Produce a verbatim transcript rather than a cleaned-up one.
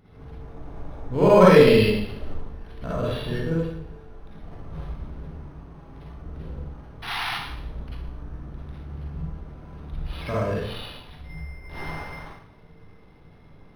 Boy, that was stupid. Let's try this.